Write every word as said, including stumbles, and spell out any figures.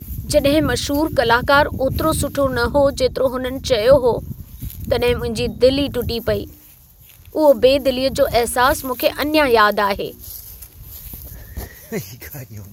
जॾहिं मशहूरु कलाकारु ओतिरो सुठो न हो जेतिरो हुननि चयो हो, तॾहिं मुंहिंजी दिलि ई टुटी पई। उहो बेदिलीअ जो अहसासु मूंखे अञा यादि आहे।